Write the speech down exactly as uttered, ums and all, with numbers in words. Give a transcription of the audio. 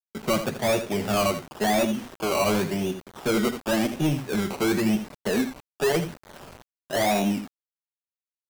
across the park we have flags for all of the service branches, including church flags. Um,